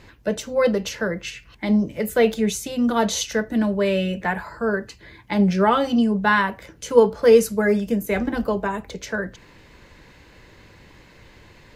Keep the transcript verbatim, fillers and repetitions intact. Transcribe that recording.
but toward the church. And it's like you're seeing God stripping away that hurt and drawing you back to a place where you can say, I'm going to go back to church.